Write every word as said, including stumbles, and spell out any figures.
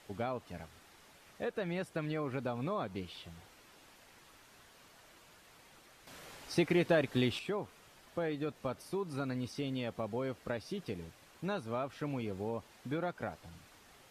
бухгалтером. Это место мне уже давно обещано. Секретарь Клещев пойдет под суд за нанесение побоев просителю, назвавшему его бюрократом.